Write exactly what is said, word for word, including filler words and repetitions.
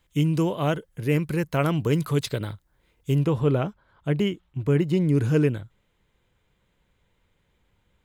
ᱤᱧ ᱫᱚ ᱟᱨ ᱨᱮᱢᱯ ᱨᱮ ᱛᱟᱲᱟᱢ ᱵᱟᱹᱧ ᱠᱷᱚᱡ ᱠᱟᱱᱟ ᱾ ᱤᱧ ᱫᱚ ᱦᱚᱞᱟ ᱟᱹᱰᱤ ᱵᱟᱹᱲᱤᱡᱤᱧ ᱧᱩᱨᱦᱟᱹ ᱞᱮᱱᱟ ᱾